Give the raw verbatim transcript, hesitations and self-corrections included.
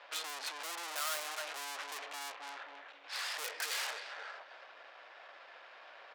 She's forty-nine through fifty-six.